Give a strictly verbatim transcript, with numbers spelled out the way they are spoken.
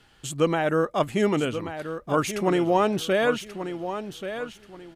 the matter of humanism. Verse twenty-one says,